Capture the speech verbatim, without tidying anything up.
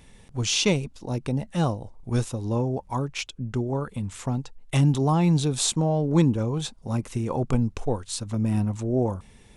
was shaped like an L with a low arched door in front and lines of small windows like the open ports of a man of war.